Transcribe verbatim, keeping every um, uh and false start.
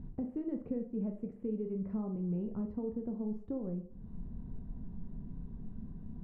As soon as Kirsty had succeeded in calming me, I told her the whole story.